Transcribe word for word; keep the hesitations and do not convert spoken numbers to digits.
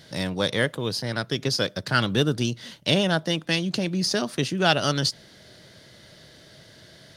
And what Erica was saying, I think it's like accountability. And I think, man, you can't be selfish. You got to understand